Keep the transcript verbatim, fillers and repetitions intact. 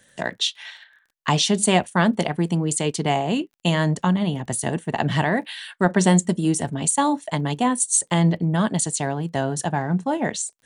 research. I should say up front that everything we say today, and on any episode for that matter, represents the views of myself and my guests and not necessarily those of our employers.